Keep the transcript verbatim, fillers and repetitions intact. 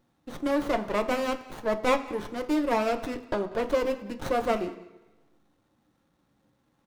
वैष्णव संप्रदायात स्वतः कृष्णदेवरायाची औपचारिक दीक्षा झाली.